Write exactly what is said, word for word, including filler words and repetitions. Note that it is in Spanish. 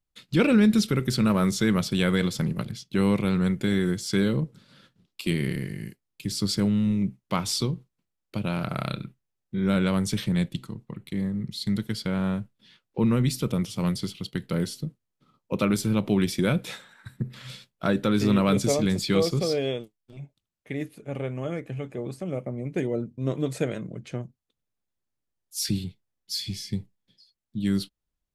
Yo realmente espero que sea un avance más allá de los animales. Yo realmente deseo que, que esto sea un paso para el, el avance genético, porque siento que sea, o no he visto tantos avances respecto a esto, o tal vez es la publicidad. Hay tal vez son Sí, los avances avances, todo eso silenciosos. del Crit R nueve, que es lo que usan, la herramienta, igual no, no se ven mucho. Sí, sí, sí.